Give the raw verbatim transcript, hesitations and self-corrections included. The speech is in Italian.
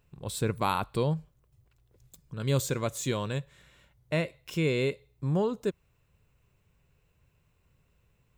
osservato, una mia osservazione, è che molte